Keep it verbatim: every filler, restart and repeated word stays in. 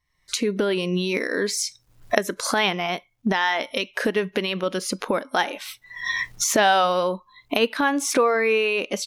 two billion years as a planet that it could have been able to support life. So Akon's story is